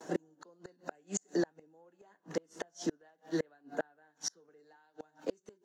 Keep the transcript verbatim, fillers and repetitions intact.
rincón del país la memoria de esta ciudad levantada sobre el agua. Este